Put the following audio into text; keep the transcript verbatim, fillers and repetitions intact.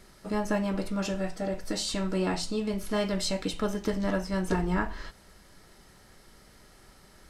Rozwiązania być może we wtorek coś się wyjaśni, więc znajdą się jakieś pozytywne rozwiązania.